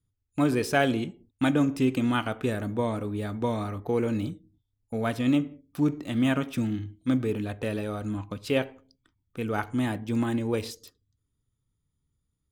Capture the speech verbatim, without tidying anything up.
Moses Sali madong tye ki mwaka pyera aboro wiye aboro kulo ni owacho ni pud emito cung me bedo latelo i ot moko cik pi lwak me Adjumani West.